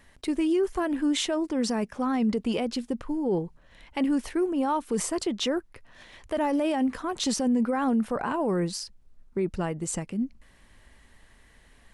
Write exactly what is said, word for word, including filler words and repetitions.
to the youth on whose shoulders I climbed at the edge of the pool, and who threw me off with such a jerk that I lay unconscious on the ground for hours," replied the second.